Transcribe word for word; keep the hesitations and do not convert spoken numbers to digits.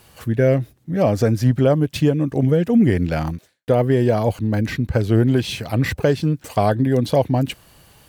wieder ja, sensibler mit Tieren und Umwelt umgehen lernen. Da wir ja auch Menschen persönlich ansprechen, fragen die uns auch manchmal,